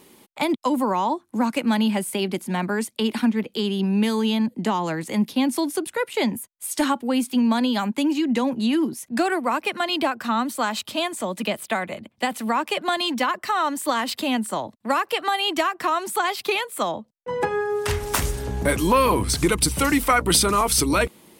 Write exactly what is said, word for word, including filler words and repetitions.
And overall, Rocket Money has saved its members eight hundred eighty million dollars in canceled subscriptions. Stop wasting money on things you don't use. Go to rocketmoney.com slash cancel to get started. That's rocketmoney.com slash cancel. rocketmoney.com slash cancel. At Lowe's, get up to thirty-five percent off select